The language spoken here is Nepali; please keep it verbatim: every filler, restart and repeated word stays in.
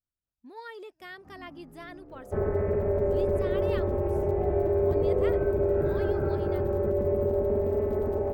म अहिले कामका लागि जानुपर्छ! भोलि चाँडै आउनुहोस्, अन्यथा म यो महिना